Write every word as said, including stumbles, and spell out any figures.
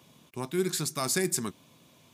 tuhatyhdeksänsataaseitsemänkymmentä